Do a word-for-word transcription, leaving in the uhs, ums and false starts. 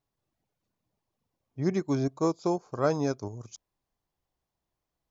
юрий кузнецов раннее творчество